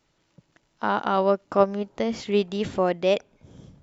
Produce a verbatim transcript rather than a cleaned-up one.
are our commuters ready for that